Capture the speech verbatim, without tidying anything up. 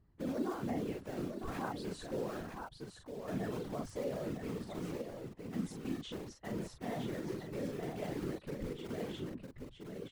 There were not many of them, perhaps a score, perhaps a score, and there was one sailor, and was one sailor, and speeches, and Spaniards, and again, recapitulation, and capitulation.